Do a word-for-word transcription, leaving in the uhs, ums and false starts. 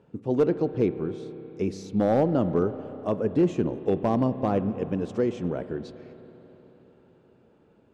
In political papers, a small number of additional Obama-Biden administration records